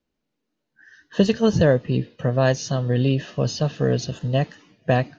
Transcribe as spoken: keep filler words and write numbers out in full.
Physical therapy provides some relief for sufferers of neck, back,